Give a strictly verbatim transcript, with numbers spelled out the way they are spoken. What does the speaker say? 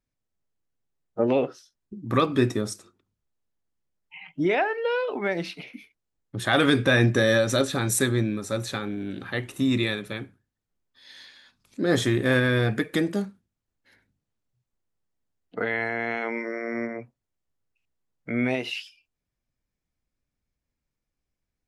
خلاص. براد بيت يا اسطى. يلا ماشي. مش عارف، انت انت ما سألتش عن سيفن، ما سألتش عن حاجات كتير يعني، فاهم؟ ماشي. آه بيك انت. أم، ماشي.